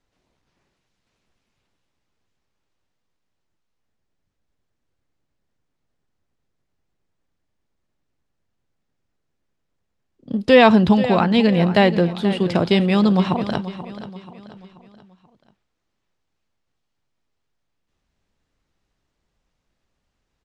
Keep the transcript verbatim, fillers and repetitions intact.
嗯对啊，很痛苦啊，那个年代的住宿条件没有那么好的。